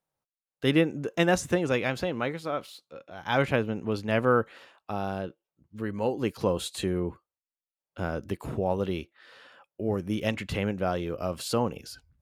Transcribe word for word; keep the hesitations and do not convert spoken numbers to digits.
They didn't, and that's the thing is like I'm saying, Microsoft's advertisement was never uh, remotely close to uh, the quality or the entertainment value of Sony's.